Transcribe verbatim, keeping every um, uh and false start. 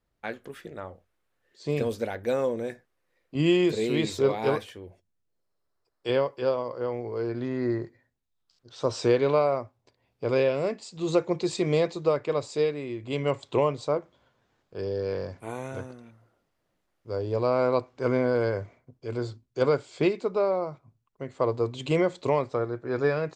pro final. Tem Sim. uns dragão, né? Isso, Três, isso. eu Eu, eu, acho. é, é, é um- ele, essa série, ela, ela é antes dos acontecimentos daquela série Game of Thrones, sabe? É, da- Ah, daí ela, ela, ela, é, ela, é ela é feita da. Como é que fala? Da, de Game of Thrones, tá? Ela, é ela é antes.